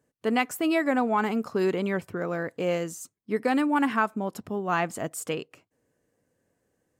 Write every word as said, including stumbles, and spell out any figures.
The next thing you're going to want to include in your thriller is you're going to want to have multiple lives at stake.